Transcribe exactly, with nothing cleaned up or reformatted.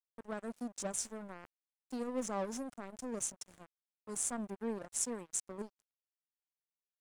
whether he jested or not, Theo was always inclined to listen to him with some degree of serious belief.